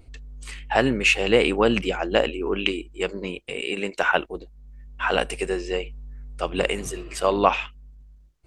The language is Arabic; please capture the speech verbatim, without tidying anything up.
هل مش هلاقي والدي يعلق لي يقول لي يا ابني ايه اللي انت حلقه ده؟ حلقت كده ازاي؟ طب لا انزل صلح.